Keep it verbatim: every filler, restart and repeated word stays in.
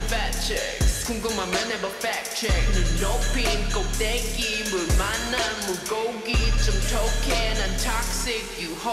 Fat chicks 궁금하면 해봐 fact check 눈높인 꼭대기 물 만난 물고기 좀 톡해 난 toxic you